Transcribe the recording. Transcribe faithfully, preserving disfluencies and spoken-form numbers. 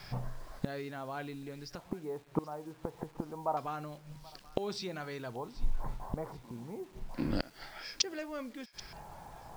Δηλαδή να βάλει λίγο τις τακτικές του, να δει τους παίκτες του λίγο παραπάνω, όσοι είναι available μέχρι στιγμής. Και βλέπουμε ποιους